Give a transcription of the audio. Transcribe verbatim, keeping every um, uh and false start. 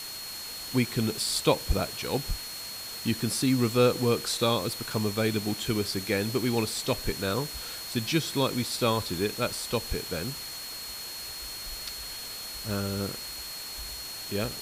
we can stop that job. You can see revert work start has become available to us again, but we want to stop it now. So just like we started it, let's stop it then. Uh, yeah,